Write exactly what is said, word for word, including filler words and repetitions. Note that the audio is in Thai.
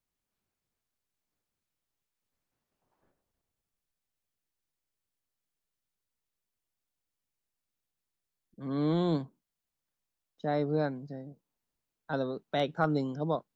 อืมใช่เพื่อนใช่อ่ะแต่แปลอีกท่อนหนึ่งเขาบอก